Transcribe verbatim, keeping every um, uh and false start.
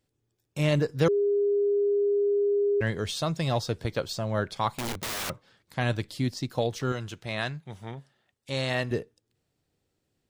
And there or something else I picked up somewhere talking about kind of the cutesy culture in Japan. Mm-hmm. And